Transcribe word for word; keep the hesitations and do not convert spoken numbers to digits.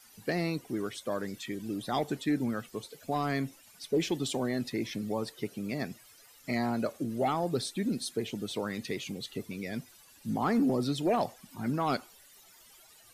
bank. We were starting to lose altitude when we were supposed to climb. Spatial disorientation was kicking in. And while the student's spatial disorientation was kicking in, mine was as well. I'm not